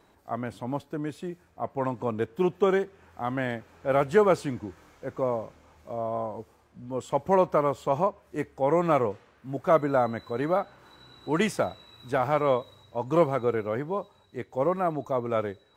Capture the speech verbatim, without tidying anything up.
आमे समस्ते मिसी आपण नेतृत्व रे आमे राज्यवासी को एक सफलतार सह एक कोरोनार मुकाबिला आमे करिबा। ओडिशा जहार अग्रभाग रे रहिबो ए कोरोना मुकाबला रे